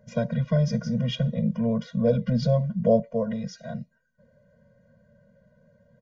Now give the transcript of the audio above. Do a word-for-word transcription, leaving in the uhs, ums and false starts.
sacrifice exhibition includes well-preserved bog bodies and